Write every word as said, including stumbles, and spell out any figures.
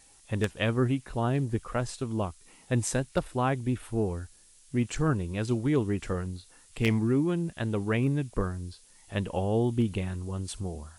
And if ever he climbed the crest of luck, and set the flag before, returning as a wheel returns, came ruin and the rain that burns, and all began once more.